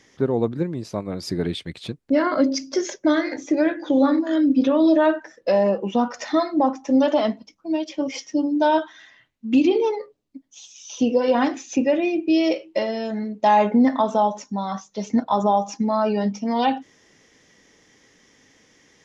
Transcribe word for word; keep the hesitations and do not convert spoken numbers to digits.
olabilir mi insanların sigara içmek için? Ya açıkçası ben sigara kullanmayan biri olarak e, uzaktan baktığımda da empati kurmaya çalıştığımda birinin sigara yani sigarayı bir e, derdini azaltma, stresini azaltma yöntemi olarak